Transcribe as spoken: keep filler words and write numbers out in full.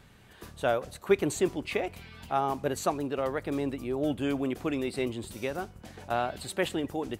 So it's a quick and simple check, um, but it's something that I recommend that you all do when you're putting these engines together. Uh, it's especially important to